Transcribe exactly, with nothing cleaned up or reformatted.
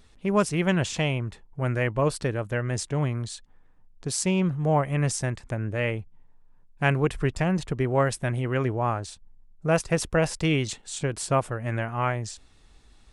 He was even ashamed, when they boasted of their misdoings, to seem more innocent than they, and would pretend to be worse than he really was, lest his prestige should suffer in their eyes.